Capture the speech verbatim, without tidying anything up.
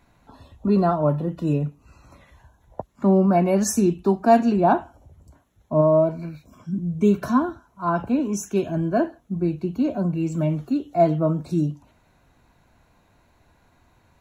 बिना ऑर्डर किए। तो मैंने रिसीव तो कर लिया और देखा आके इसके अंदर बेटी के एंगेजमेंट की एल्बम थी।